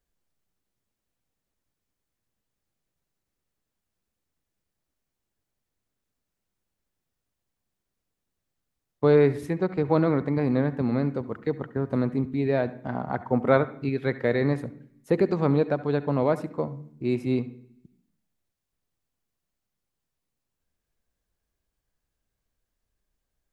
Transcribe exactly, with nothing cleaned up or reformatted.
Pues siento que es bueno que no tengas dinero en este momento. ¿Por qué? Porque eso también te impide a, a- a comprar y recaer en eso. Sé que tu familia te apoya con lo básico y sí,